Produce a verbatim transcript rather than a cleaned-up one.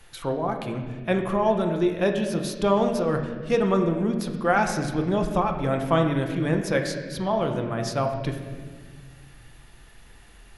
for walking, and crawled under the edges of stones or hid among the roots of grasses with no thought beyond finding a few insects smaller than myself to